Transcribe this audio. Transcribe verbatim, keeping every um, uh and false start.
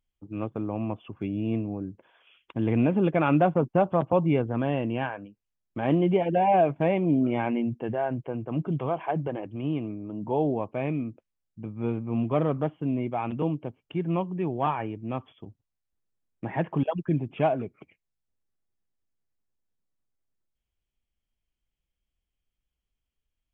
الناس اللي هم الصوفيين وال... اللي الناس اللي كان عندها فلسفة فاضية زمان يعني. مع ان دي أداة، فاهم يعني؟ انت ده انت انت ممكن تغير حياة بني ادمين من جوه، فاهم؟ ب... ب... بمجرد بس ان يبقى عندهم تفكير نقدي ووعي بنفسه، ما الحياة كلها ممكن تتشقلب.